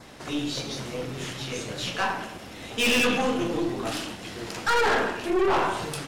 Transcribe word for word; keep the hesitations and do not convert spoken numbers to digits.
тысячные исчезнут шкаф или любую другую бумажку. Она не важна.